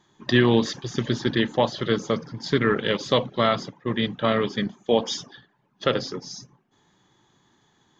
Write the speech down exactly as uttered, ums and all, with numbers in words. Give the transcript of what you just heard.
Dual specificity phosphatids are considered a subclass of protein tyrosine phosphatase.